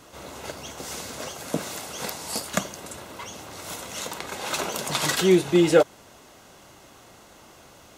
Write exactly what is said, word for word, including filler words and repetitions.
Fuse bees up.